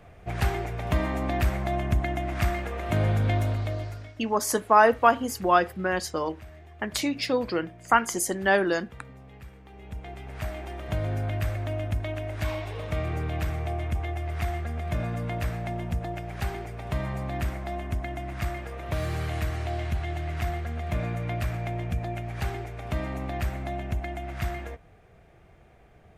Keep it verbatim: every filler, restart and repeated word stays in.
He was survived by his wife Myrtle and two children, Francis and Nolan.